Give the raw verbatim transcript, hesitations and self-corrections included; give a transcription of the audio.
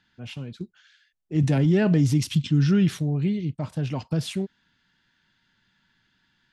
machin et tout. Et derrière, bah, ils expliquent le jeu, ils font rire, ils partagent leur passion.